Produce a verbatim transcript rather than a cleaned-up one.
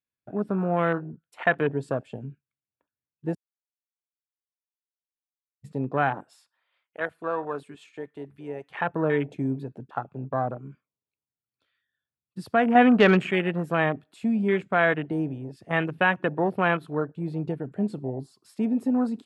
with a more tepid reception. This in glass. Airflow was restricted via capillary tubes at the top and bottom. Despite having demonstrated his lamp two years prior to Davy's, and the fact that both lamps worked using different principles, Stephenson was accused